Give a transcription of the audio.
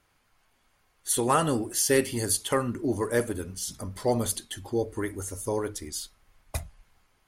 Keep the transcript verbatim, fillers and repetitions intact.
Solano said he has turned over evidence and promised to cooperate with authorities.